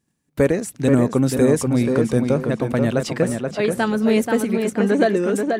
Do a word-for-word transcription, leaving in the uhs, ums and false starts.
Pérez, de nuevo con ustedes, muy contento de acompañar a las chicas. Hoy estamos muy específicos con los saludos.